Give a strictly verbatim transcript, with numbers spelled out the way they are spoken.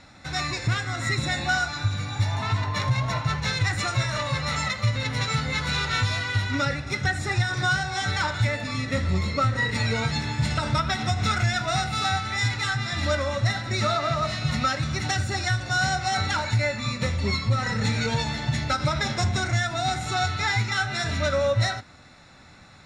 Mexicanos, sí señor. Eso no. Mariquita se llamaba la que vive en un barrio. Tápame con tu rebozo que ya me muero de frío. Mariquita se llamaba la que vive en un barrio. Tápame con tu rebozo que ya me muero de frío.